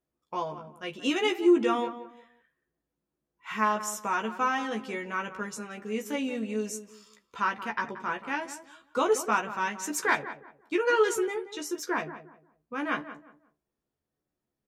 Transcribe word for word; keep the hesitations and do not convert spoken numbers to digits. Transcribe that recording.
All of them. Like, even if you don't have Spotify, like you're not a person, like let's say you use podcast, Apple Podcasts, go to Spotify, subscribe. You don't gotta listen there, just subscribe. Why not?